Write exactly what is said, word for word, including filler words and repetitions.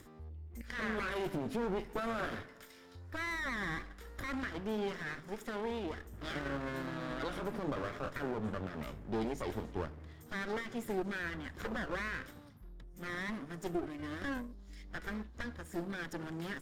ทำไมถึงชื่อวิกเตอร์ก็ความหมายดีค่ะวิกตอรี่อ่ะแล้วเขาเป็นคนแบบว่าเขาอารมณ์ประมาณไหนโดยนิสัยส่วนตัวตอนแรกที่ซื้อมาเนี่ยเขาบอกว่าน้องมันจะดุเลยนะแต่ตั้งตั้งแต่ซื้อมาจนวันนี้